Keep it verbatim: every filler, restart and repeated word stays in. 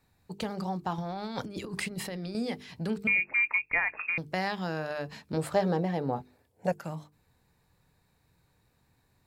Aucun grand-parent, ni aucune famille. Donc, mon père, euh, mon frère, ma mère et moi. D'accord.